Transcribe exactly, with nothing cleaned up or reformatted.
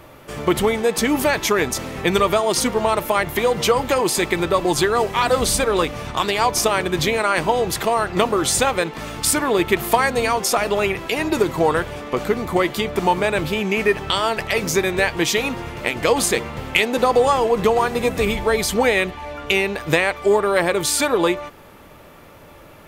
Between the two veterans in the Novella Supermodified field, Joe Gosick in the double zero, Otto Sitterly on the outside in the G N I Homes car number seven. Sitterly could find the outside lane into the corner, but couldn't quite keep the momentum he needed on exit in that machine. And Gosick in the double O would go on to get the heat race win in that order ahead of Sitterly.